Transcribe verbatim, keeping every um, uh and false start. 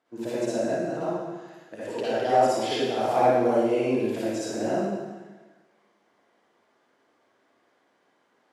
une fin de semaine, il faut qu'elle regarde son chiffre d'affaires moyen d'une fin de semaine.